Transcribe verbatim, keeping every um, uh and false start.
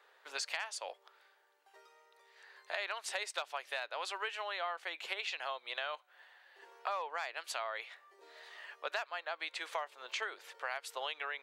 of this castle. Hey, don't say stuff like that. That was originally our vacation home, you know. Oh, right, I'm sorry. But that might not be too far from the truth. Perhaps the lingering